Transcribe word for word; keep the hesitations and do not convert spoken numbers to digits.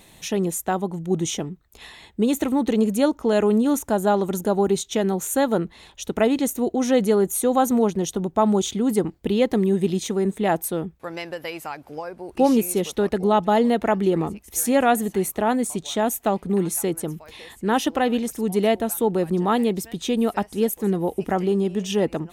повышения ставок в будущем. Министр внутренних дел Клэр О'Нил сказала в разговоре с Channel семь, что правительство уже делает все возможное, чтобы помочь людям, при этом не увеличивая инфляцию. Помните, что это глобальная проблема. Все развитые страны сейчас столкнулись с этим. Наше правительство уделяет особое внимание обеспечению ответственного управления бюджетом,